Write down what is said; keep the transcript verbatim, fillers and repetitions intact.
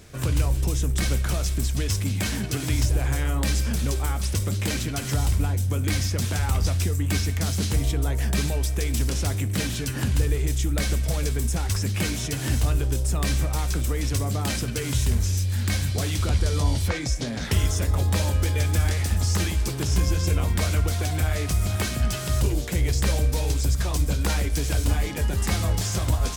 For not push them to the cusp is risky. Release the hounds, no obstification. I drop like release and bows. I'm curious in constipation like the most dangerous occupation. Let it hit you like the point of intoxication. Under the tongue, per Occam's razor of observations. Why you got that long face now? Beats echo bump in the night. Sleep with the scissors and I'm running with the knife. Bouquet of stone roses come to life. Is that light at the tunnel? Summer